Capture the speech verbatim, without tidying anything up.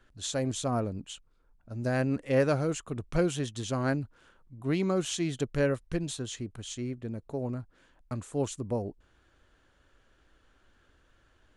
the same silence. And then, ere the host could oppose his design, Grimaud seized a pair of pincers he perceived in a corner and forced the bolt.